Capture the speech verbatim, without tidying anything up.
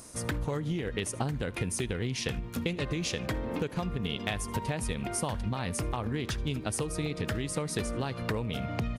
per year is under consideration. In addition, the company adds potassium salt mines are rich in associated resources like bromine.